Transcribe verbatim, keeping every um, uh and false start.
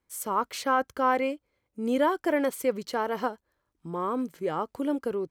साक्षात्कारे निराकरणस्य विचारः मां व्याकुलं करोति।